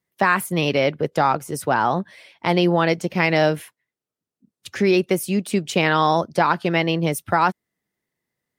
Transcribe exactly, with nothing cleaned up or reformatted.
fascinated with dogs as well. And he wanted to kind of create this YouTube channel documenting his process.